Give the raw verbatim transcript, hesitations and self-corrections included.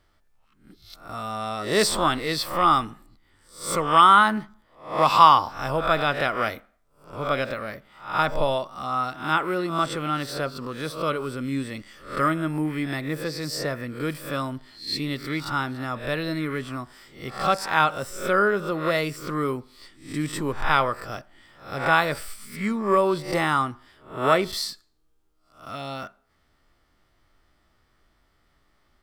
Uh, this one is from Saran Rahal. I hope I got that right. I hope I got that right. Hi, Paul. Uh, not really much of an unacceptable. Just thought it was amusing. During the movie Magnificent Seven, good film. Seen it three times now. Better than the original. It cuts out a third of the way through due to a power cut. A guy a few rows down wipes... Uh,